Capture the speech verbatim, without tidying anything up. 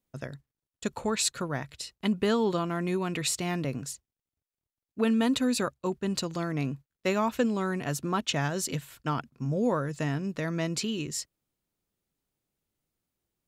other, to course correct and build on our new understandings. When mentors are open to learning, they often learn as much as, if not more than, their mentees.